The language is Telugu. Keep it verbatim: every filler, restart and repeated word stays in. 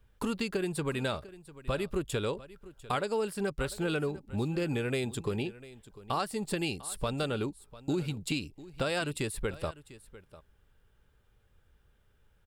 కృతీకరించబడిన పరిపృచ్ఛలో అడగవలసిన ప్రశ్నలను ముందే నిర్ణయించుకొని, ఆశించని స్పందనలు ఊహించి తయారు చేసిపెడ్తాం.